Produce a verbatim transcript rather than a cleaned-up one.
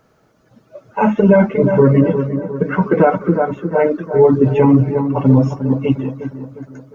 After lurking for a minute, the crocodile quickly sprang toward the young hippopotamus and ate it.